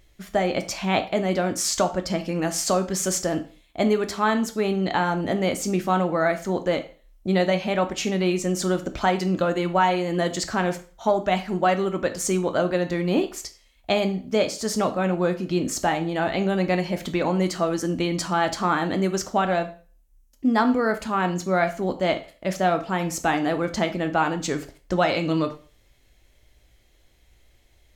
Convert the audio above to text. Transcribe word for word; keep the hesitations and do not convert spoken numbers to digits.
if they attack and they don't stop attacking, they're so persistent. And there were times when um, in that semi-final where I thought that, you know, they had opportunities and sort of the play didn't go their way, and they'd just kind of hold back and wait a little bit to see what they were going to do next. And that's just not going to work against Spain. You know, England are going to have to be on their toes the entire time. And there was quite a number of times where I thought that if they were playing Spain, they would have taken advantage of the way England were.